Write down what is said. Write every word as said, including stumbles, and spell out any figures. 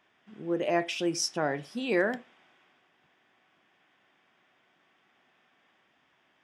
would actually start here.